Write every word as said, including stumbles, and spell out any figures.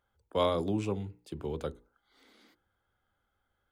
по лужам, типа вот так.